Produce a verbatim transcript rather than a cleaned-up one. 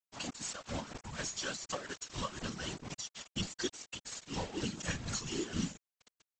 to someone who has just started to learn a language, you could speak slowly and clearly.